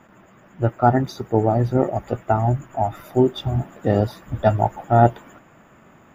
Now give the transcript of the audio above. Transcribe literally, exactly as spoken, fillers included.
The current supervisor of the Town of Fulton is Democrat